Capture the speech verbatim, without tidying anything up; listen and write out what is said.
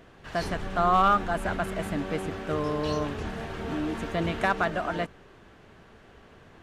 Kata setong, kasak pas S M P situ. Jika nikah pada oleh